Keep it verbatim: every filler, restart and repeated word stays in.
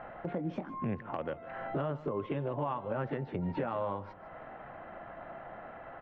分享。嗯，好的。那首先的话，我要先请教